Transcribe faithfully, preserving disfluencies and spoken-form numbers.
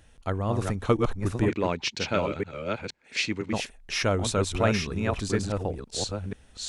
I rather think Hope would be obliged to her if she would not show so plainly what is in her thoughts.